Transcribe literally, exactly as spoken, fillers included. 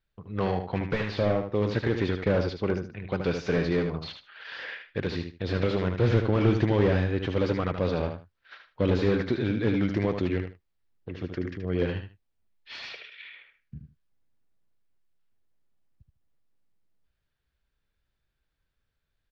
no compensa todo el sacrificio que haces por es- en cuanto a estrés y demás. Pero sí, ese en resumen, pues fue como el último viaje, de hecho fue la semana pasada. ¿Cuál ha sido el, tu- el, el último tuyo? ¿Cuál fue tu último viaje?